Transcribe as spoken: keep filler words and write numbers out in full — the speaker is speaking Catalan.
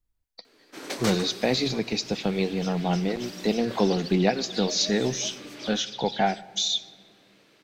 Les espècies d'aquesta família normalment tenen colors brillants dels seus ascocarps.